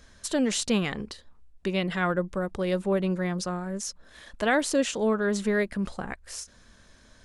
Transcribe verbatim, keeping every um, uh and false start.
Just understand, began Howard abruptly, avoiding Graham's eyes, that our social order is very complex.